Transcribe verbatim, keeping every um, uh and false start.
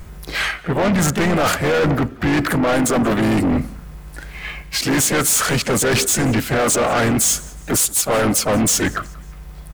Wir wollen diese Dinge nachher im Gebet gemeinsam bewegen. Ich lese jetzt Richter sechzehn, die Verse eins bis zweiundzwanzig.